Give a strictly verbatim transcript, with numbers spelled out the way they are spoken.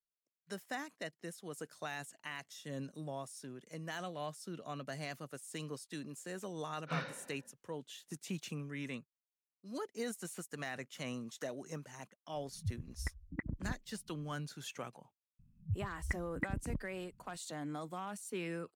The fact that this was a class action lawsuit and not a lawsuit on the behalf of a single student says a lot about the state's approach to teaching reading. What is the systematic change that will impact all students, not just the ones who struggle? Yeah, so that's a great question. The lawsuit